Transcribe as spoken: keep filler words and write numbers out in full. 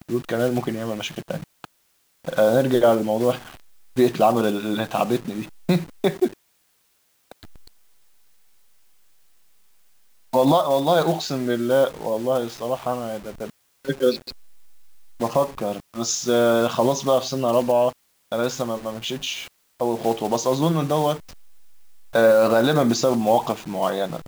روت كانال ممكن يعمل مشاكل تانية. آه نرجع للموضوع بيئة العمل اللي تعبتني دي. والله والله اقسم بالله والله الصراحه انا بفكر بفكر بس آه خلاص بقى في سنه رابعه انا لسه ما مشيتش اول خطوه، بس اظن دوت آه غالبا بسبب مواقف معينه.